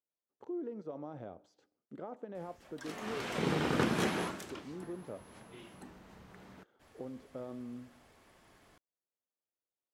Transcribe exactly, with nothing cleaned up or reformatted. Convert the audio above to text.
Frühling, Sommer, Herbst. Gerade wenn der Herbst beginnt, ist es nie Winter. Und ähm,